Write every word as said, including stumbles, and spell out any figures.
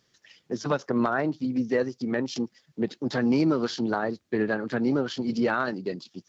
ist sowas gemeint, wie wie sehr sich die Menschen mit unternehmerischen Leitbildern, unternehmerischen Idealen identifizieren.